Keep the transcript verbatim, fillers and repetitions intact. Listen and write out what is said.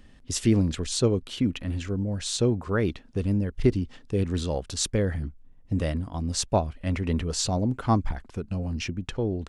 His feelings were so acute and his remorse so great that in their pity they had resolved to spare him, and then, on the spot, entered into a solemn compact that no one should be told.